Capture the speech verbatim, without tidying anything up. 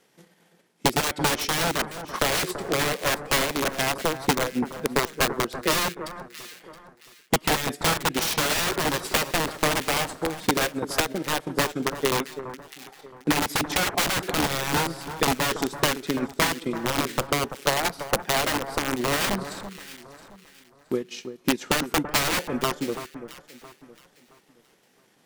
He's not to be ashamed of Christ or of Paul the apostle. See that in the first part of verse eight. He commands Timothy to share in the sufferings for the gospel. See that in the second half of verse number eight. And then we see two other commands in verses thirteen and fourteen. One is to hold fast the pattern of sound words, which he's heard from Paul in verse number